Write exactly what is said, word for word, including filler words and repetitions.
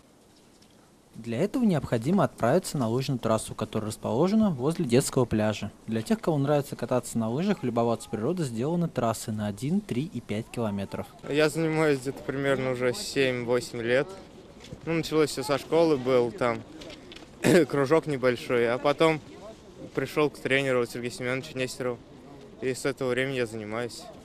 Для этого необходимо отправиться на лыжную трассу, которая расположена возле детского пляжа. Для тех, кому нравится кататься на лыжах, любоваться природой, сделаны трассы на один, три и пять километров. Я занимаюсь где-то примерно уже семь-восемь лет. Ну, началось все со школы, был там кружок небольшой, а потом пришел к тренеру Сергею Семеновичу Нестерову, и с этого времени я занимаюсь.